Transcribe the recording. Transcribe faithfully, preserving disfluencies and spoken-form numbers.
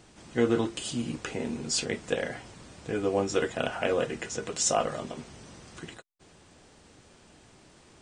your little key pins right there. They're the ones that are kind of highlighted because I put solder on them. Pretty cool.